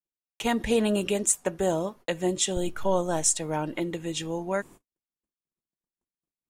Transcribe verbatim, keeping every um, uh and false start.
Campaigning against the bill eventually coalesced around individual work.